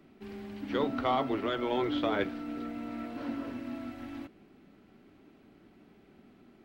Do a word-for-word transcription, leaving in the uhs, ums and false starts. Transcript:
Joe Cobb was right alongside.